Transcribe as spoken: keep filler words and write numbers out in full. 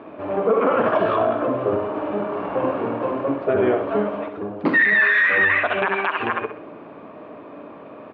Serio.